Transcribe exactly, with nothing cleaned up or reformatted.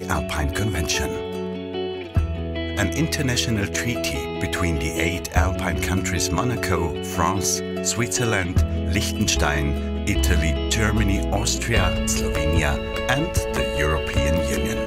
Alpine Convention, an international treaty between the eight Alpine countries Monaco, France, Switzerland, Liechtenstein, Italy, Germany, Austria, Slovenia and the European Union.